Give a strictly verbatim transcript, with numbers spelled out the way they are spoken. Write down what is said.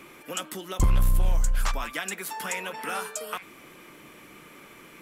When I pull up in the foreign, while y'all niggas playing the block.